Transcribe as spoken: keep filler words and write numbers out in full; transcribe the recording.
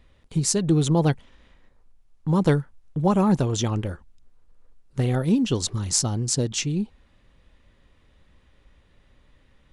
He said to his mother, "Mother, what are those yonder?" "They are angels, my son," said she.